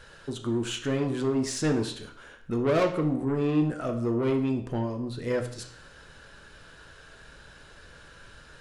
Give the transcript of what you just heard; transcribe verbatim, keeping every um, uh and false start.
grew strangely sinister. The welcome green of the waving palms after